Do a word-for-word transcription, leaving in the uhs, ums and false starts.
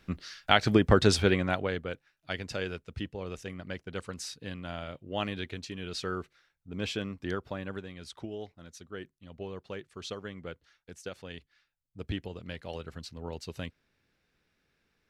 actively participating in that way, but I can tell you that the people are the thing that make the difference in uh, wanting to continue to serve the mission. The airplane, everything is cool, and it's a great, you know, boilerplate for serving, but it's definitely the people that make all the difference in the world. So thank you.